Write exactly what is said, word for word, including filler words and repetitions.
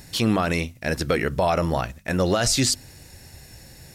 making money and it's about your bottom line. And the less you spend